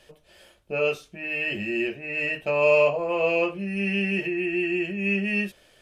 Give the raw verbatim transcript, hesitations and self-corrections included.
The Spirit of His